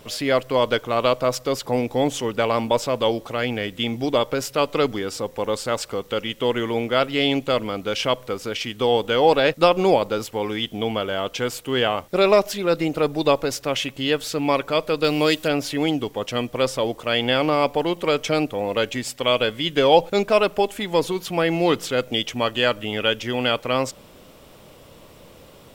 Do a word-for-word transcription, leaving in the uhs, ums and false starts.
Siarto a declarat astăzi că un consul de la Ambasada Ucrainei din Budapesta trebuie să părăsească teritoriul Ungariei în termen de șaptezeci și două de ore, dar nu a dezvăluit numele acestuia. Relațiile dintre Budapesta și Kiev sunt marcate de noi tensiuni după ce în presa ucraineană a apărut recent o înregistrare video în care pot fi văzuți mai mulți etnici maghiari din regiunea Trans